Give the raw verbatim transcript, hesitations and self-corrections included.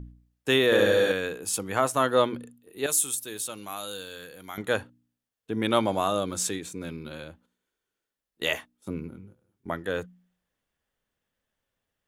Det, øh, som vi har snakket om, jeg synes, det er sådan meget øh, manga. Det minder mig meget om at se sådan en, øh, ja, sådan en manga